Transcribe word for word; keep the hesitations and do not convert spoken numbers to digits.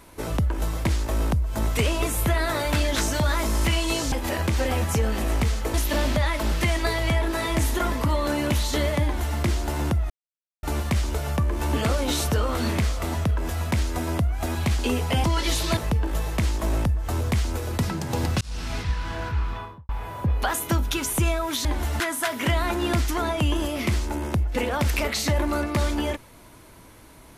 Ты станешь звать, ты не это пройдет. Страдать ты, наверное, с другой уже. Ну и что? И это будешь на... Поступки все уже за гранью твои. Прет как Шерман, но не...